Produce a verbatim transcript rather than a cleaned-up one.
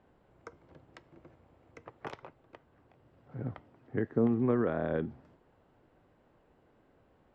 Well, here comes my ride.